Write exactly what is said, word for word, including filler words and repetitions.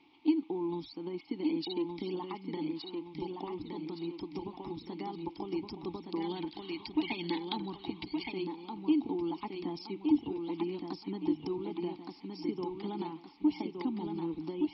in uu lunsaday sida ay sheegtay lacagdan boqol soddon iyo toddoba kun sagaal boqol iyo toddoba dollar waxayna amar ku bixisay in uu lacagtaasi ku soo celiyo qasnada dowladda sidoo kalena waxay ka mamnuucday